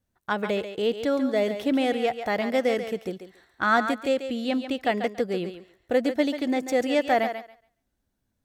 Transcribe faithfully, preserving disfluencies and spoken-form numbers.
അവിടെ ഏറ്റവും ദൈർഘ്യമേറിയ തരംഗദൈർഘ്യത്തിൽ ആദ്യത്തെ പി എം ടി കണ്ടെത്തുകയും പ്രതിഫലിക്കുന്ന ചെറിയ തരംഗ